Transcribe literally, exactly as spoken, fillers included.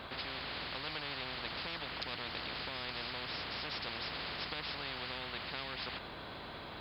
which is eliminating the cable clutter that you find in most systems, especially with all the power supply.